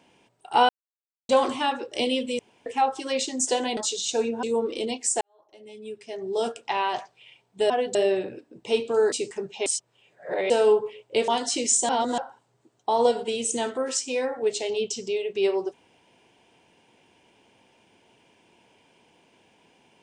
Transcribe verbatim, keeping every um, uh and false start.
Uh, don't have any of these calculations done. I just show you how to do them in Excel, and then you can look at the, the paper to compare. Right? So if I want to sum up all of these numbers here, which I need to do to be able to